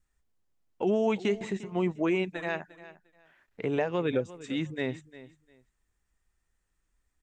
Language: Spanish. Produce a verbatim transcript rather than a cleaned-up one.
Uy, esa es muy buena. El lago de los cisnes.